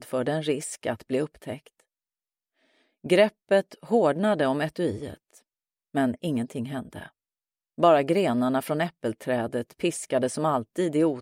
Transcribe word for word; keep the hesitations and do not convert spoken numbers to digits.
för den risk att bli upptäckt. Greppet hårdnade om etuiet, men ingenting hände. Bara grenarna från äppelträdet piskade som alltid i